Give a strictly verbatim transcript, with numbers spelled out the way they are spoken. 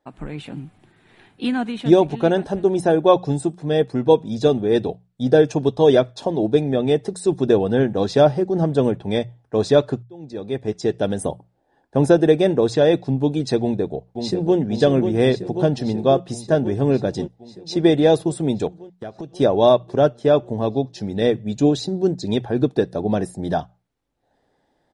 이어 북한은 탄도미사일과 군수품의 불법 이전 외에도 이달 초부터 약 천오백 명의 특수부대원을 러시아 해군 함정을 통해 러시아 극동 지역에 배치했다면서 병사들에겐 러시아의 군복이 제공되고 신분 위장을 위해 북한 주민과 비슷한 외형을 가진 시베리아 소수민족 야쿠티아와 브라티아 공화국 주민의 위조 신분증이 발급됐다고 말했습니다.